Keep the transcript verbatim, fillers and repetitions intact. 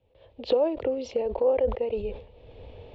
джой грузия город гори